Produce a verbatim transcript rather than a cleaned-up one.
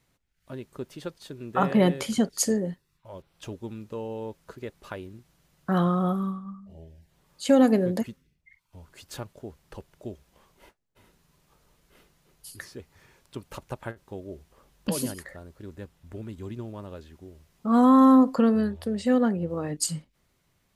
아니 그 아, 그냥 티셔츠인데 티셔츠. 어 조금 더 크게 파인. 아, 어 그 시원하겠는데? 귀, 어, 귀찮고 덥고 이제 좀 답답할 거고 뻔히 하니까는. 그리고 내 몸에 열이 너무 많아가지고 아, 그러면 좀 어, 시원하게 어, 입어야지.